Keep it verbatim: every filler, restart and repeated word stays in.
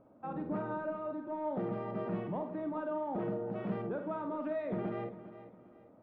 Dites-moi alors Dupont, montez-moi donc de quoi manger.